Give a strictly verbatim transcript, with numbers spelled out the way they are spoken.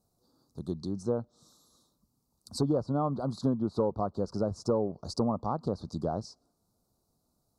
the good dudes there. So yeah, so now I'm, I'm just going to do a solo podcast because I still I still want to podcast with you guys.